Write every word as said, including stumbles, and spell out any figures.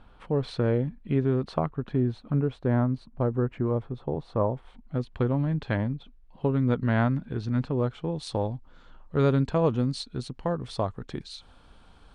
For say, either that Socrates understands by virtue of his whole self, as Plato maintains, holding that man is an intellectual soul, or that intelligence is a part of Socrates.